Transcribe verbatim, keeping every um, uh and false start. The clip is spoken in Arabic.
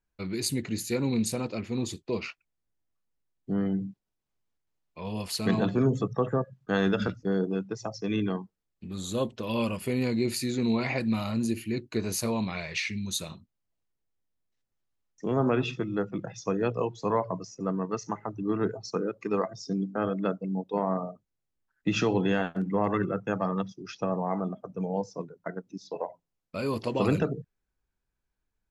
باسم كريستيانو من سنة ألفين وستاشر. مم. هو في من سنة. ألفين وستاشر يعني دخل في تسع سنين اهو. بالظبط، اه رافينيا جه في سيزون واحد مع هانزي فليك تساوى مع عشرين مساهمة. أصل انا ماليش في ال- في الاحصائيات أوي بصراحه، بس لما بسمع حد بيقول الاحصائيات كده بحس ان فعلا لا، ده الموضوع فيه شغل يعني، اللي هو الراجل اتعب على نفسه واشتغل وعمل لحد ما وصل للحاجات دي الصراحه. ايوه طب طبعا. انت